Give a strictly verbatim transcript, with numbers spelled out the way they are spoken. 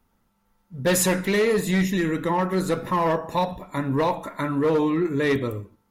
Beserkley is usually regarded as a power pop and rock and roll label.